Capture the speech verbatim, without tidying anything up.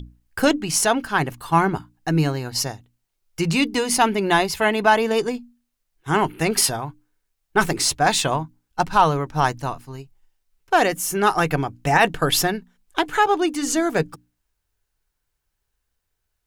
Could be some kind of karma, Emilio said. Did you do something nice for anybody lately? I don't think so. Nothing special, Apollo replied thoughtfully. But it's not like I'm a bad person. I probably deserve it.